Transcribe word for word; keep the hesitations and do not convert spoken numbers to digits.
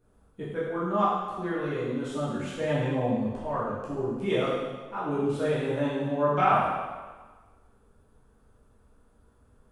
If it were not clearly a misunderstanding on the part of poor Gift, I wouldn't say anything more about it.